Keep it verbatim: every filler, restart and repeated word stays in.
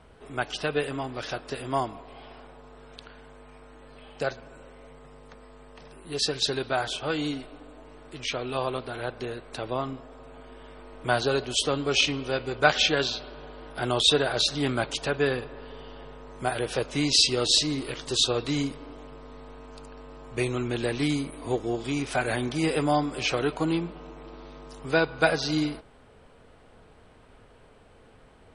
مکتب امام و خط امام در یه سلسله بحث هایی انشاءالله حالا در حد توان معذر دوستان باشیم و به بخشی از عناصر اصلی مکتب معرفتی، سیاسی، اقتصادی، بین المللی، حقوقی، فرهنگی امام اشاره کنیم و بعضی